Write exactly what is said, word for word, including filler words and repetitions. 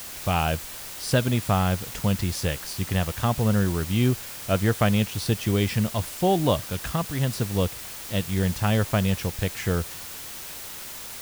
five, seven five two six. You can have a complimentary review of your financial situation, a full look, a comprehensive look at your entire financial picture.